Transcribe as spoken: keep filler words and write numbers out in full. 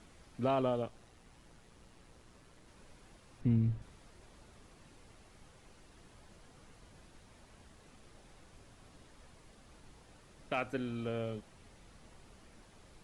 لا لا لا. امم بتاعت ال